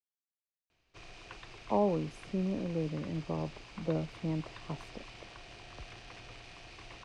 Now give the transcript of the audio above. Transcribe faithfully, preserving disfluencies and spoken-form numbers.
Always, sooner or later, involved the fantastic.